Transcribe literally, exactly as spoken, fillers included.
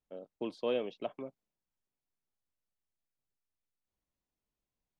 فول صويا مش لحمة.